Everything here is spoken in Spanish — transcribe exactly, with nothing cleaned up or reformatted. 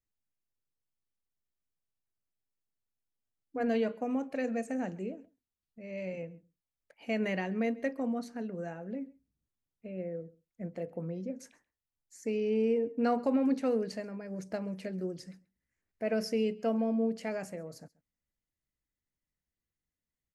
Bueno, yo como tres veces al día. Eh, generalmente como saludable, eh, entre comillas. Sí, no como mucho dulce, no me gusta mucho el dulce, pero sí tomo mucha gaseosa.